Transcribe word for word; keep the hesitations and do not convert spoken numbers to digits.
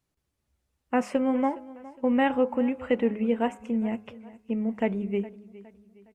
À ce moment, Omer reconnut près de lui Rastignac et Montalivet.